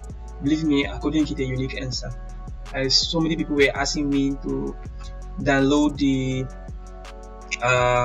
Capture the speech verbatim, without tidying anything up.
believe me, I couldn't get a unique answer. As so many people were asking me to download the uh,